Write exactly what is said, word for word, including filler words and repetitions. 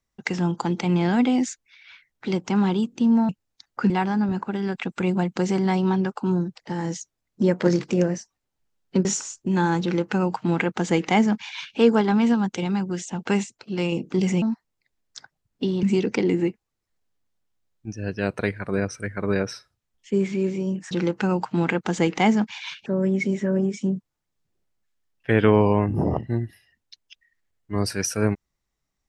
que son contenedores, flete marítimo, pues, la verdad no me acuerdo el otro, pero igual pues él ahí mandó como las diapositivas. Entonces, nada, yo le pego como repasadita a eso. E igual a mí esa materia me gusta, pues le, le sé y quiero que le sé. Ya, ya, tryhardeas, tryhardeas. Sí, sí, sí, yo le pego como repasadita a eso. Soy, sí, soy, sí. Pero, mm, no sé, esta de